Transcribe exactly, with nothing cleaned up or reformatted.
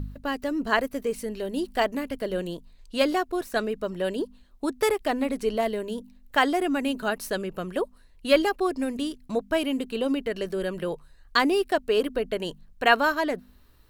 జలపాతం భారతదేశంలోని కర్ణాటకలోని యెల్లాపూర్ సమీపంలోని ఉత్తర కన్నడ జిల్లాలోని కల్లరమనే ఘాట్ సమీపంలో, యెల్లాపూర్ నుండి ముప్పై రెండు కిలోమీటర్ల దూరంలో అనేక పేరుపెట్టని ప్రవాహాల